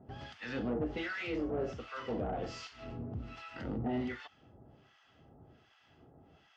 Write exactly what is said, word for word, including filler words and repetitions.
Is it like the theory was the purple guys, and you're